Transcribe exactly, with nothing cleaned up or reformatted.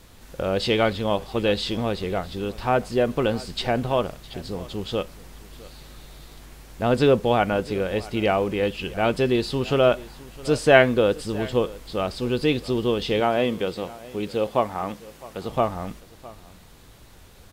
呃斜杠星号或者星号斜杠，就是它之间不能是嵌套的，就这种注射。然后这个包含了这个 S T D R O D H， 然后这里输出了这三个字符串，是吧？输出这个字符串斜杠 N 表示回车换行，表示换行。